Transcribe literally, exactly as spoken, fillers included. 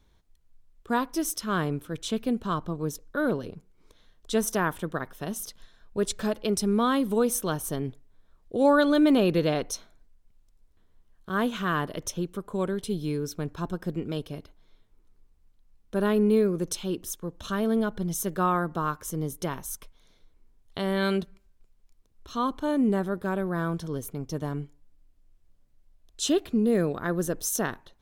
Practice time for Chicken Papa was early, just after breakfast, which cut into my voice lesson, or eliminated it. I had a tape recorder to use when Papa couldn't make it, but I knew the tapes were piling up in a cigar box in his desk, and Papa never got around to listening to them. Chick knew I was upset,